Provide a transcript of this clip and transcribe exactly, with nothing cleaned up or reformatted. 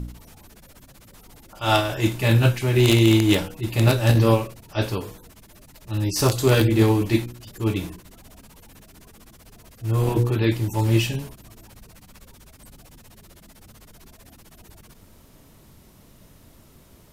uh, it cannot really, yeah, it cannot handle at all. Only software video decoding. No codec information.